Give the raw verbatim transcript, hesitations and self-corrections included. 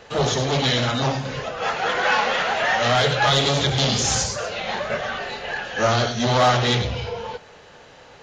Also, women are not. Right? Pilot the beast. Right? You are the